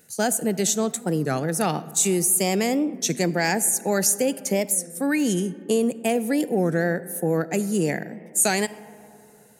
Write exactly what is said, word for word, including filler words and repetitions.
plus an additional twenty dollars off. Choose salmon, chicken breasts, or steak tips free in every order for a year. Sign up.